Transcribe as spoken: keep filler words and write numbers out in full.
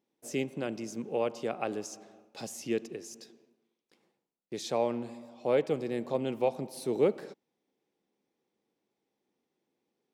Jahrzehnten an diesem Ort hier alles passiert ist. Wir schauen heute und in den kommenden Wochen zurück